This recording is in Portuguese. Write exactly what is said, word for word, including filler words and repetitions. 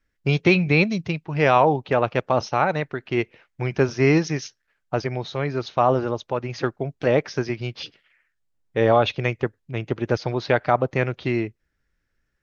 entendendo em tempo real o que ela quer passar, né? Porque muitas vezes as emoções, as falas, elas podem ser complexas e a gente, é, eu acho que na, inter- na interpretação você acaba tendo que